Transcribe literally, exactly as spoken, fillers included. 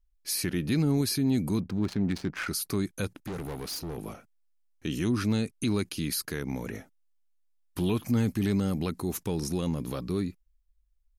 Середина осени, год восемьдесят шестой от первого слова. Южно-Илокийское море. Плотная пелена облаков ползла над водой,